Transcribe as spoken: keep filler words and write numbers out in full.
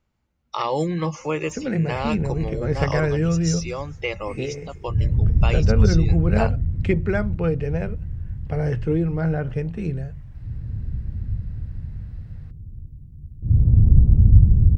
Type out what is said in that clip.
Aún no fue designada como una organización terrorista por ningún país occidental. Tratando de elucubrar qué plan puede tener para destruir más la Argentina.